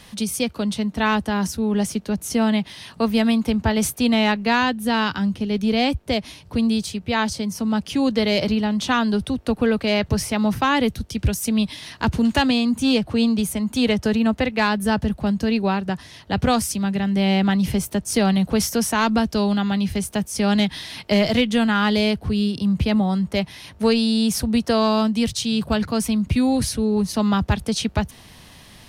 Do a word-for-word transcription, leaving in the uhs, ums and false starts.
Oggi si è concentrata sulla situazione ovviamente in Palestina e a Gaza, anche le dirette, quindi ci piace insomma chiudere rilanciando tutto quello che possiamo fare, tutti i prossimi appuntamenti e quindi sentire Torino per Gaza per quanto riguarda la prossima grande manifestazione. Questo sabato una manifestazione eh, regionale qui in Piemonte. Vuoi subito dirci qualcosa in più su insomma partecipazione?